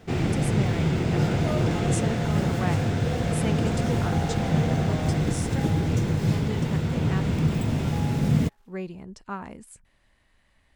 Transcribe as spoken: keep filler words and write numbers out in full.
Dismaying, Melissa had gone away, sank into an armchair, and looked sternly and intently at me. Radiant eyes.